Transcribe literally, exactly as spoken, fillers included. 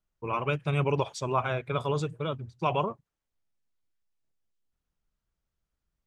والعربيه التانيه برضه حصل لها حاجه كده، خلاص الفرقه دي بتطلع بره.